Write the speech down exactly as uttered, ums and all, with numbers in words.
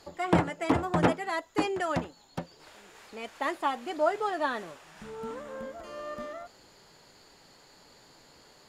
ඔක හැමතැනම හොඳට රත් වෙන්න ඕනේ. නැත්තම් සද්දේ බොල් බොල් ගන්නවා.